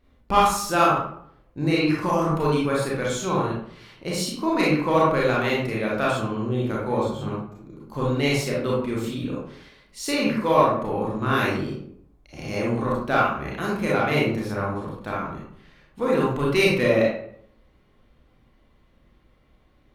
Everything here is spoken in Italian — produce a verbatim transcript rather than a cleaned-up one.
passa nel corpo di queste persone, e siccome il corpo e la mente in realtà sono un'unica cosa, sono connessi a doppio filo, se il corpo ormai è un rottame, anche la mente sarà un rottame. Voi non potete